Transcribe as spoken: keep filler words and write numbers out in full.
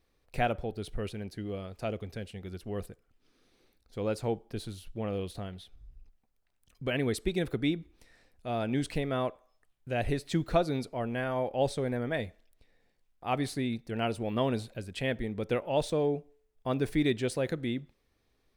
catapult this person into uh, title contention because it's worth it. So let's hope this is one of those times. But anyway, speaking of Khabib, uh, news came out that his two cousins are now also in M M A. Obviously, they're not as well known as, as the champion, but they're also undefeated just like Khabib.